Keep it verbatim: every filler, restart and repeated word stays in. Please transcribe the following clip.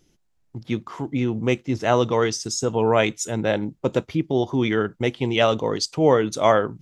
you you make these allegories to civil rights, and then but the people who you're making the allegories towards are